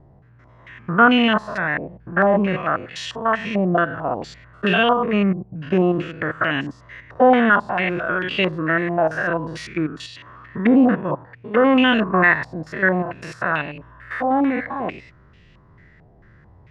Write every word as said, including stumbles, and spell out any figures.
Running outside, roaming about, splashing mud holes, developing games with their friends, pulling outside with other kids and learning how to settle disputes, reading a book, laying on the grass and staring at the sky, pulling their kites.